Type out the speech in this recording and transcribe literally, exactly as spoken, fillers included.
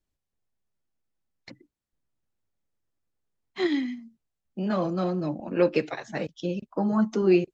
No, no, no. Lo que pasa es que como estuviste